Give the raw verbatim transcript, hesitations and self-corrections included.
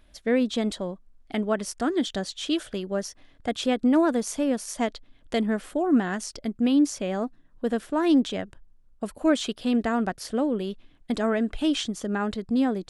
very gentle, and what astonished us chiefly was that she had no other sails set than her foremast and mainsail with a flying jib. Of course she came down but slowly, and our impatience amounted nearly